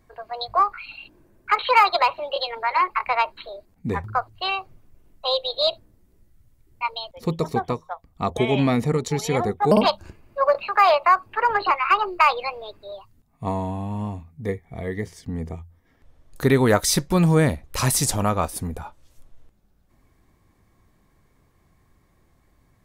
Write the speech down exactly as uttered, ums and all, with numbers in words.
부분이고, 확실하게 말씀드리는 거는 아까 같이 네. 닭껍질, 베이비립, 그다음에 소떡 소떡. 아, 그것만 네. 새로 출시가 됐고, 요거 추가해서 프로모션을 하겠다 이런 얘기예요. 아, 네, 알겠습니다. 그리고 약 십 분 후에 다시 전화가 왔습니다.